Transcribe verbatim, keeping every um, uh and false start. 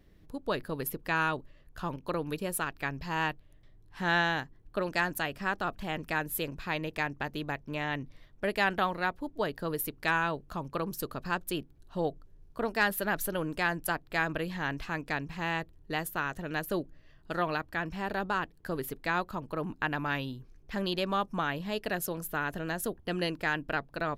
ผู้ป่วยโควิด สิบเก้า ของกรมวิทยาศาสตร์การแพทย์ ห้า. โครงการจ่ายค่าตอบแทนการเสี่ยงภัยในการปฏิบัติงานบริการรองรับผู้ป่วยโควิด สิบเก้า ของกรมสุขภาพจิต หก. โครงการสนับสนุนการจัดการบริหารทางการแพทย์และสาธารณสุขรองรับการแพร่ระบาดโควิด สิบเก้า ของกรมอนามัยทั้งนี้ได้มอบหมายให้กระทรวงสาธารณสุขดำเนินการปรับกรอบ